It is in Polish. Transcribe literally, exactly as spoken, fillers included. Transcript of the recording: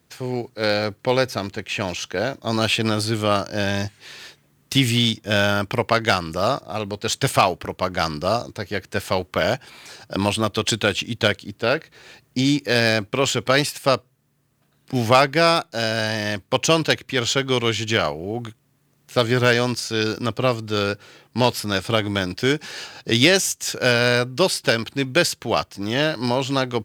Tu e, polecam tę książkę. Ona się nazywa e, T V e, Propaganda, albo też T V Propaganda, tak jak T V P. E, można to czytać i tak, i tak. I e, proszę Państwa, uwaga, e, początek pierwszego rozdziału, zawierający naprawdę mocne fragmenty, jest e, dostępny bezpłatnie. Można go